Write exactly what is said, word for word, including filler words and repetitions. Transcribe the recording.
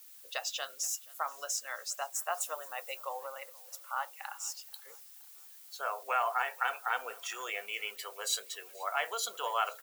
suggestions from listeners. That's that's really my big goal related to this podcast. So, well, I, I'm I'm with Julia needing to listen to more. I listen to a lot of